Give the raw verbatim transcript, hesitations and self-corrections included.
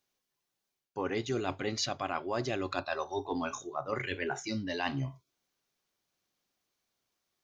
Por ello la prensa paraguaya lo catalogó como el jugador revelación del año.